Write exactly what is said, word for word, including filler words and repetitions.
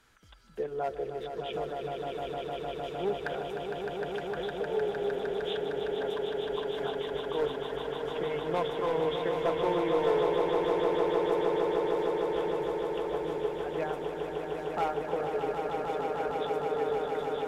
della discussione Luca, che il nostro serbatoio italiano ha ancora